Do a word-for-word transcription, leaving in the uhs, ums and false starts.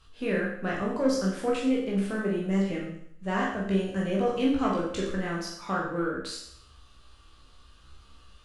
Here, my uncle's unfortunate infirmity met him, that of being unable in public to pronounce hard words.